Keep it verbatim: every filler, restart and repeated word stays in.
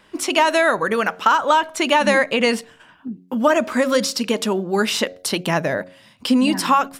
together or we're doing a potluck together. It is what a privilege to get to worship together. Can you yeah. talk